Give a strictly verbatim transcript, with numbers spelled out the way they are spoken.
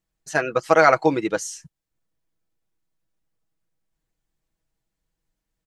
مثلا بتفرج على كوميدي بس.